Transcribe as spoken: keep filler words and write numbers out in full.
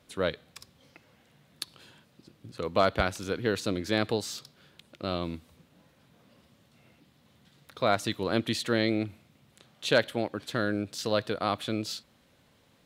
That's right. So it bypasses it. Here are some examples. Um, class equal empty string, checked won't return selected options.